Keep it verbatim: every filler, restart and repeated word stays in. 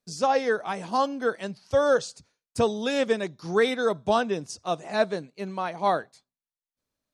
desire, I hunger and thirst to live in a greater abundance of heaven in my heart.